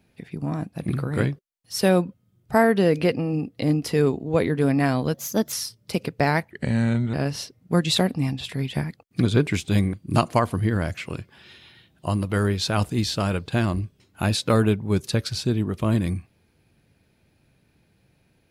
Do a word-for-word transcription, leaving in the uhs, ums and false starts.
if you want. That'd be great. great. So prior to getting into what you're doing now, let's let's take it back. And uh, where'd you start in the industry, Jack? It was interesting. Not far from here, actually, on the very southeast side of town. I started with Texas City Refining.